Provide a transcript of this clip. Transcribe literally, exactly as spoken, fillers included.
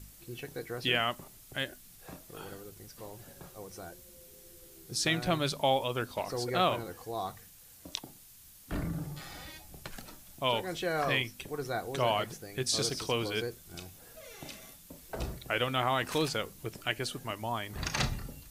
Can you check that dresser? Yeah. I, or whatever the thing's called. Oh, what's that? The same uh, time as all other clocks. So we got oh. another clock. Oh, thank what is that? What God. That thing? It's oh, just to close, close it. it? No. I don't know how I close that. With I guess with my mind.